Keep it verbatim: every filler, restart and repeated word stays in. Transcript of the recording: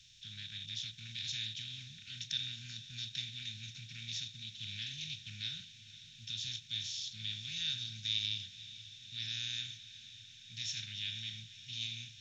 me regreso a Colombia. O sea, yo ahorita no, no, no tengo ningún compromiso como con nadie ni con nada. Entonces, pues me voy a donde pueda desarrollarme bien